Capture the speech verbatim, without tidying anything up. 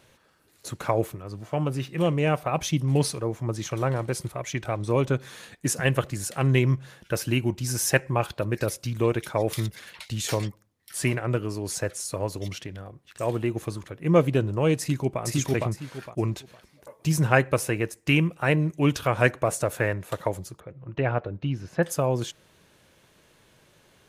zu kaufen. Also wovon man sich immer mehr verabschieden muss oder wovon man sich schon lange am besten verabschiedet haben sollte, ist einfach dieses Annehmen, dass Lego dieses Set macht, damit das die Leute kaufen, die schon zehn andere so Sets zu Hause rumstehen haben. Ich glaube, Lego versucht halt immer wieder eine neue Zielgruppe anzusprechen Zielgruppe, Zielgruppe, und diesen Hulkbuster jetzt dem einen Ultra-Hulkbuster-Fan verkaufen zu können. Und der hat dann dieses Set zu Hause stehen.